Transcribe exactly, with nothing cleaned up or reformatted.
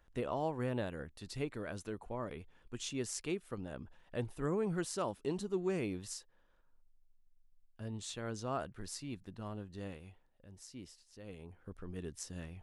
They all ran at her to take her as their quarry, but she escaped from them, and throwing herself into the waves. And Shahrazad perceived the dawn of day, and ceased saying her permitted say.